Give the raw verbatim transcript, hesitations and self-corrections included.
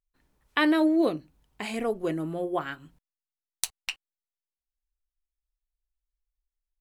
An awuon ahero gweno mowang'.